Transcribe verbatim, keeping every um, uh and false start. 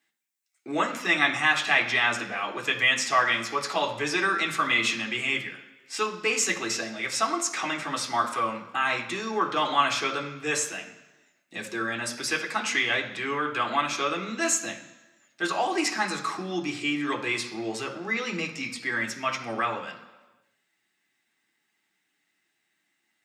One thing I'm hashtag jazzed about with advanced targeting is what's called visitor information and behavior. So basically saying, like, if someone's coming from a smartphone, I do or don't want to show them this thing. If they're in a specific country, I do or don't want to show them this thing. There's all these kinds of cool behavioral-based rules that really make the experience much more relevant.